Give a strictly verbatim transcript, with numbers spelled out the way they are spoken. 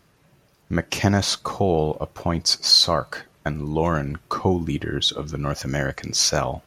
McKennis-Cole appoints Sark and Loren co-leaders of the North American cell.